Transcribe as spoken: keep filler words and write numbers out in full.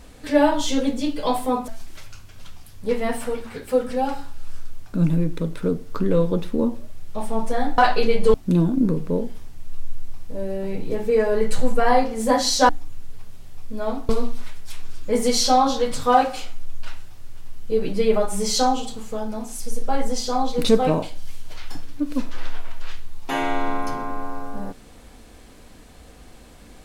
Folklore juridique enfantin. Il y avait un folk- folklore. On n'avait pas de folklore autrefois. Enfantin. Ah, et les dons. Non, bah pas. Euh, il y avait euh, les trouvailles, les achats. Non. Les échanges, les trocs. Il devait y avoir des échanges autrefois, non? Ça se faisait pas les échanges, les Je trocs? Je sais pas.